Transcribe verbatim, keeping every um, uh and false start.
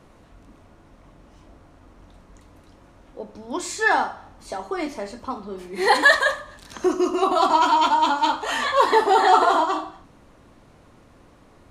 我不是，小慧才是胖头鱼。